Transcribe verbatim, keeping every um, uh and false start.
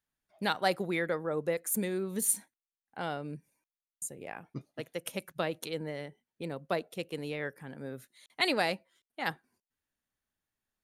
Not like weird aerobics moves. Um, so yeah, like the kick bike in the, you know, bike kick in the air kind of move. Anyway, yeah.